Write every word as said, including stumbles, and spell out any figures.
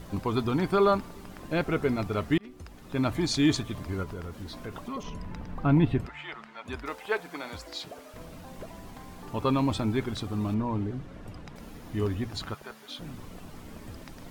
Πως δεν τον ήθελαν, έπρεπε να ντραπεί και να αφήσει ήσυχη τη θυγατέρα της, εκτός αν είχε του χείρου την αδιαντροπιά και την αναισθησία. Όταν όμως αντίκρισε τον Μανώλη, η οργή της κατέπεσε.